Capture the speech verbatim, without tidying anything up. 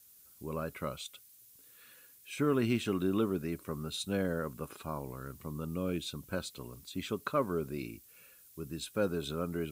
will I trust. Surely he shall deliver thee from the snare of the fowler, and from the noisome pestilence. He shall cover thee with his feathers, and under his